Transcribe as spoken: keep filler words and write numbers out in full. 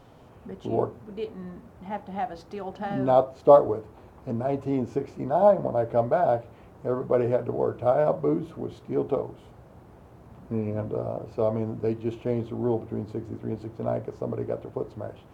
But you work. didn't have to have a steel toe? Not to start with. In nineteen sixty-nine, when I come back, everybody had to wear tie-up boots with steel toes. And uh, so, I mean, they just changed the rule between sixty-three and sixty-nine because somebody got their foot smashed.